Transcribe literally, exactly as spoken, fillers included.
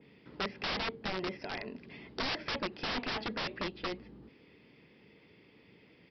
The scattered thunderstorms. It looks like we can't catch a break, Patriots.